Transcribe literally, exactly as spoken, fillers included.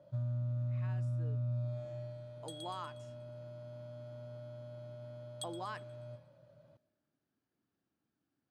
has the a lot, a lot